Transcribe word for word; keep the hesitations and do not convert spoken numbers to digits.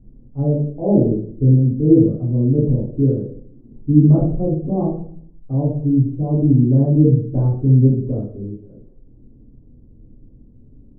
I have always been in favor of a little fury. We must have thought, else we shall be landed back in the Dark Ages.